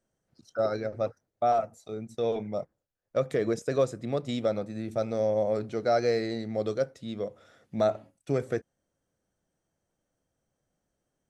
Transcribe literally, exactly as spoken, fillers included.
Chissà che ha fatto il pazzo, insomma. Ok, queste cose ti motivano, ti, ti fanno giocare in modo cattivo, ma tu effettivamente